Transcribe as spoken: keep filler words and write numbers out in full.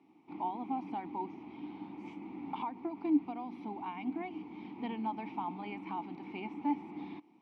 All of us are both heartbroken but also angry that another family is having to face this.